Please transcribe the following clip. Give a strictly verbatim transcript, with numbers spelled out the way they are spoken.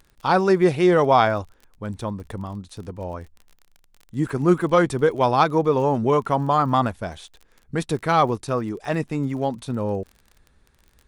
"I'll leave you here a while," went on the commander to the boy. "You can look about a bit while I go below and work on my manifest. Mister Carr will tell you anything you want to know."